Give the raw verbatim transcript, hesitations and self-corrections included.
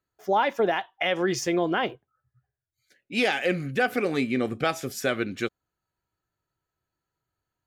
fly for that every single night. Yeah, and definitely, you know, the best of seven just